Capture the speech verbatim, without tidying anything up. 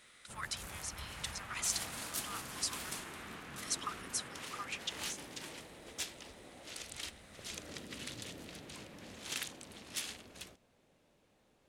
fourteen years of age, was arrested for not disorder. His pockets full of cartridges.